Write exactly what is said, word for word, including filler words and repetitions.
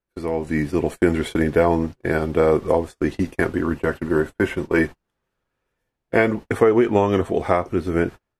because all these little fins are sitting down, and uh, obviously heat can't be rejected very efficiently. And if I wait long enough, what will happen is event